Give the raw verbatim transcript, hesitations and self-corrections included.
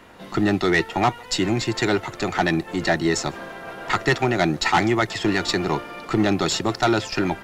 금년도에 종합진흥시책을 확정하는 이 자리에서 박 대통령은 장유와 기술 혁신으로 금년도 십억 달러 수출 목